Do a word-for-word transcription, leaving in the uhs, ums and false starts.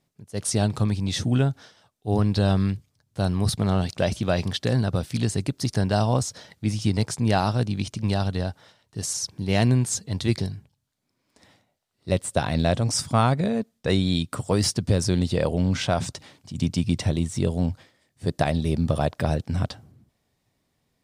Mit sechs Jahren komme ich in die Schule und ähm, dann muss man auch nicht gleich die Weichen stellen, aber vieles ergibt sich dann daraus, wie sich die nächsten Jahre, die wichtigen Jahre der, des Lernens entwickeln. Letzte Einleitungsfrage. Die größte persönliche Errungenschaft, die die Digitalisierung für dein Leben bereitgehalten hat?